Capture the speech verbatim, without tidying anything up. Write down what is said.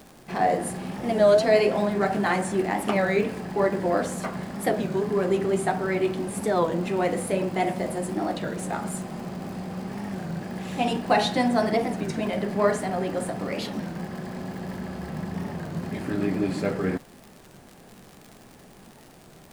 Because in the military, they only recognize you as married or divorced, so people who are legally separated can still enjoy the same benefits as a military spouse. Any questions on the difference between a divorce and a legal separation? If you're legally separated,